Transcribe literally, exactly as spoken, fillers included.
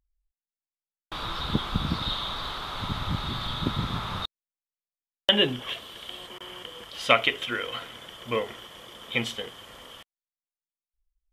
And suck it through. Boom. Instant.